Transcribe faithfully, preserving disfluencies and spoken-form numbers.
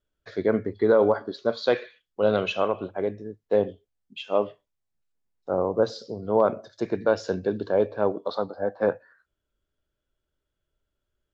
في جنب كده واحبس نفسك، ولا انا مش هقرب للحاجات دي تاني، مش هقرب. فبس وان هو تفتكر بقى السلبيات بتاعتها والاثار بتاعتها.